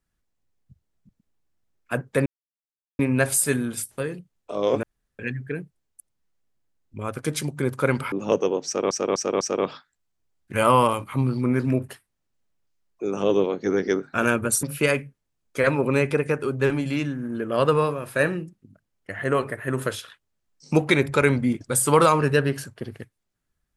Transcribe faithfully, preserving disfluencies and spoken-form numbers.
حد تاني نفس الستايل اه. من الاغاني وكده؟ ما اعتقدش ممكن يتقارن بحد. الهضبة بصراحة بصراحة بصراحة بصراحة. اه، محمد منير ممكن. الهضبة كده كده. انا بس فيها كام اغنيه كده كانت قدامي ليه للهضبه، فاهم؟ كان حلو، كان حلو فشخ. ممكن يتقارن بيه، بس برضه عمرو دياب يكسب كده كده.